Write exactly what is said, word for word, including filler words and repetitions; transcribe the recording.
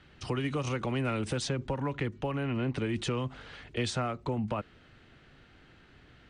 jurídicos recomiendan el cese, por lo que ponen en entredicho esa compatibilidad.